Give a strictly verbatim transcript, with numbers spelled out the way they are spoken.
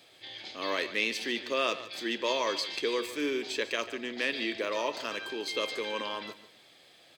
All right, Main Street Pub, three bars, killer food. Check out their new menu. Got all kind of cool stuff going on.